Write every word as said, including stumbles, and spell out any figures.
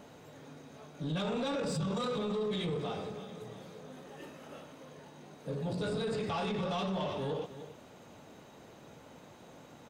लंगर जरूरतमंदों के लिए होता है। एक मुख्तसर सी तारीफ बता दूं आपको।